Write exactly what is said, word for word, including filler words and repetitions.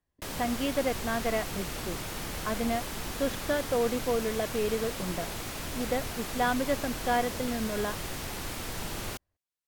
സംഗീതരത്നാകര രചിച്ചു. അതിന് തുഷ്ക തോടി പോലുള്ള പേരുകൾ ഉണ്ട്. ഇത് ഇസ്ലാമിക സംസ്കാരത്തിൽ നിന്നുള്ള